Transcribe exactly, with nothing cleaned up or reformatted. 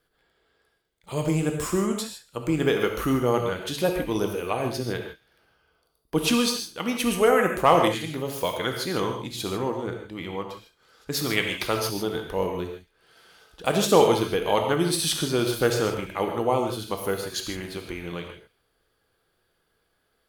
Am I being a prude? I'm being a bit of a prude, aren't I? Just let people live their lives, innit? But she was, I mean, she was wearing it proudly. She didn't give a fuck. And it's, you know, each to their own, innit? Do what you want. This is going to get me cancelled, innit? Probably. I just thought it was a bit odd. Maybe it's just because it was the first time I've been out in a while. This was my first experience of being in, like,